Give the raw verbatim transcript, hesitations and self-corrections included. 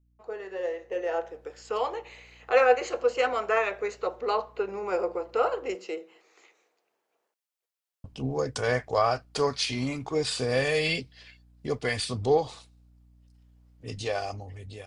quelle delle, delle altre persone. Allora adesso possiamo andare a questo plot numero quattordici. due, tre, quattro, cinque, sei. Io penso, boh, vediamo, vediamo.